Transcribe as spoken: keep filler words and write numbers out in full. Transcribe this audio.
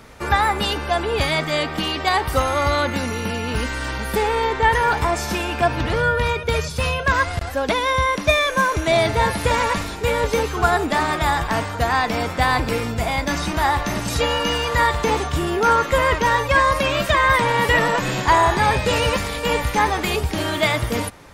何か見えてきたゴールになぜだろう足が震えてしまうそれでも目指せミュージックワンダーラー憧れた夢の島失ってる記憶が蘇るあの日いつかのビッグレッスン